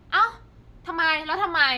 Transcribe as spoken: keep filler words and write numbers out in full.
เอ้าทำไมแล้วทำไม